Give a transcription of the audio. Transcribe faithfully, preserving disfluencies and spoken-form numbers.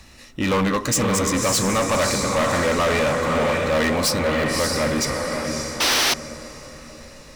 Y lo único que se necesita es una para que te pueda cambiar la vida, como ya vimos en el ejemplo de Clarissa.